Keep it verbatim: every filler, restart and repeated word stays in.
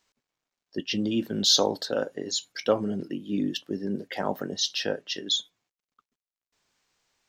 The Genevan Psalter is predominantly used within the Calvinist churches.